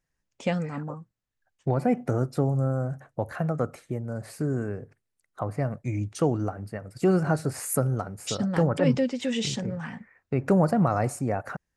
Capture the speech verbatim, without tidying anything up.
天很蓝吗？我在德州呢，我看到的天呢是好像宇宙蓝这样子，就是它是深蓝色，深蓝，跟我在对对对，就是对对深蓝。对，跟我在马来西亚看。